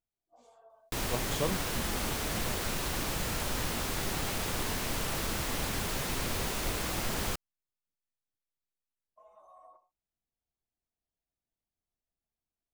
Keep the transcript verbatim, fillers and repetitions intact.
رحت شرم.